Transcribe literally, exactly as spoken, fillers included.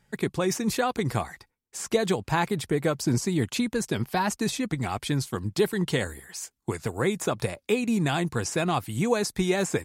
Marketplace and shopping cart. Schedule package pickups and see your cheapest and fastest shipping options from different carriers. With rates up to eighty-nine percent off U S P S and